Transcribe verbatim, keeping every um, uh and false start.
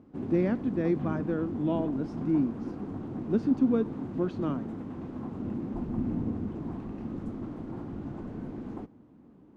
day after day by their lawless deeds. Listen to what verse nine.